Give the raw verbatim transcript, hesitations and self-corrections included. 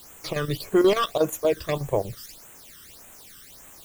Wahrscheinlich höher als bei Tampons.